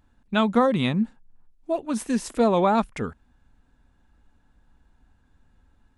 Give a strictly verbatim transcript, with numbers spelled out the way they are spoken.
Now, guardian, what was this fellow after?